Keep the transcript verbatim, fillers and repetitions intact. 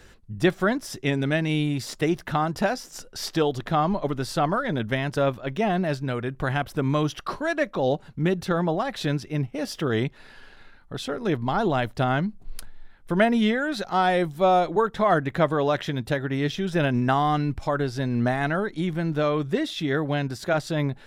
Difference in the many state contests still to come over the summer in advance of, again, as noted, perhaps the most critical midterm elections in history, or certainly of my lifetime. For many years, I've uh, worked hard to cover election integrity issues in a nonpartisan manner, even though this year, when discussing